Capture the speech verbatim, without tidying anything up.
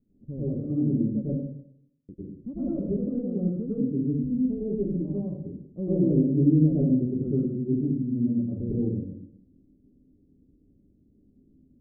So I'm going to accept. How about decorating our churches with people with crosses? Oh, wait, in the New Covenant, the church isn't even a building.